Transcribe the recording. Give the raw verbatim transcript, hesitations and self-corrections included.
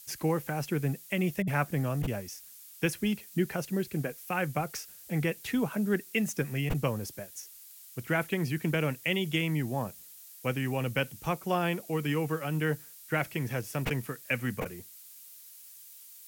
Score faster than anything happening on the ice. This week, new customers can bet five bucks and get two hundred instantly in bonus bets. With DraftKings, you can bet on any game you want. Whether you want to bet the puck line or the over-under, DraftKings has something for everybody.